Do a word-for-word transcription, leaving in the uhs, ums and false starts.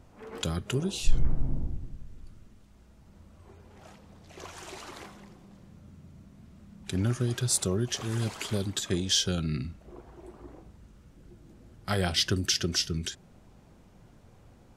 dadurch. Generator Storage Area Plantation. Ah ja, stimmt, stimmt, stimmt.